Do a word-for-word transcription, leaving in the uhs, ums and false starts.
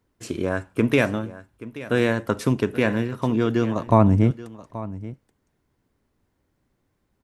Chỉ à, kiếm tiền thôi. Tôi à, tập trung kiếm tiền thôi chứ không yêu đương vợ con gì hết.